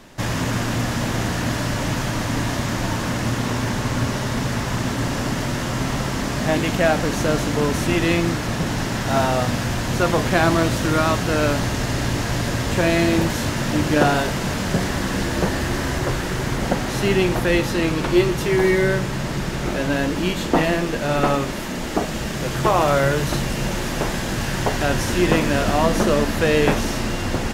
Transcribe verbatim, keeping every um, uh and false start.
Handicap accessible seating, uh, several cameras throughout the trains. You've got seating facing interior, and then each end of the cars have seating that also face